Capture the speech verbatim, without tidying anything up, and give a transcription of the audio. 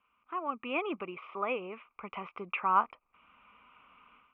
"I won't be anybody's slave," protested Trot.